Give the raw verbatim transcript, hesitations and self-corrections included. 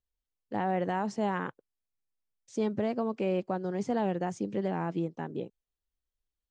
La verdad, o sea, siempre como que cuando uno dice la verdad, siempre le va bien también.